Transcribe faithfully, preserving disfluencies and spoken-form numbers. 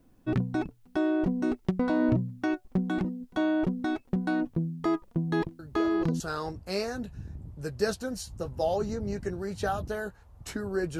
Guttural sound and the distance, the volume you can reach out there, too rigid.